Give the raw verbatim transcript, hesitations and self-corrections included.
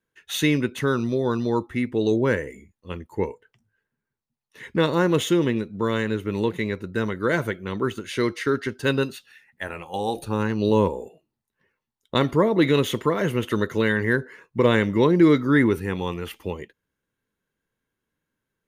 seem to turn more and more people away, unquote. Now, I'm assuming that Brian has been looking at the demographic numbers that show church attendance at an all-time low. I'm probably going to surprise Mister McLaren here, but I am going to agree with him on this point.